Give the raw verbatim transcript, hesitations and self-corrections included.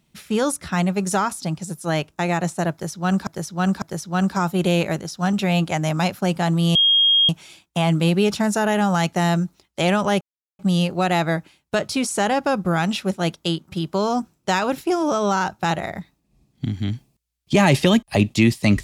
feels kind of exhausting because it's like, I got to set up this one cup, this one cup, this one coffee date or this one drink, and they might flake on me. And maybe it turns out I don't like them. They don't like me, whatever. But to set up a brunch with like eight people, that would feel a lot better. Mm-hmm. Yeah, I feel like I do think